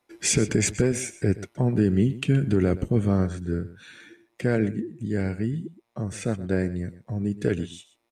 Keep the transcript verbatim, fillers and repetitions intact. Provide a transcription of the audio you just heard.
Cette espèce est endémique de la province de Cagliari en Sardaigne en Italie.